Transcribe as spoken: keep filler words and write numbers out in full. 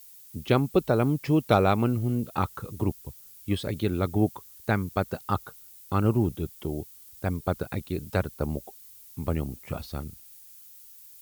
جھمپہ تلم چھُ تالامن ہُنٛد اکھ گروپ یُس اکہِ لغوُک، تَمہِ پتہٕ اکھ انودھرتمُک تہٕ تَمہِ پتہٕ اکہِ دھرتمُک بنیومُت چھُ آسان۔